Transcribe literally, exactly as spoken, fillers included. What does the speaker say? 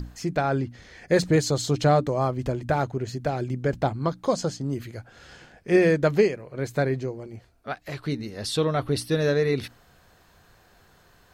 tali è spesso associato a vitalità, curiosità, libertà. Ma cosa significa eh, davvero restare giovani? E quindi è solo una questione di avere il